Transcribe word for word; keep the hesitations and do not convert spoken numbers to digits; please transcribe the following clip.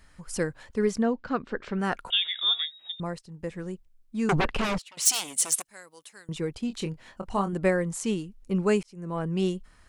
Oh, sir, there is no comfort from that, Marston bitterly. You but cast your seeds, as the parable terms your teaching, upon the barren sea, in wasting them on me.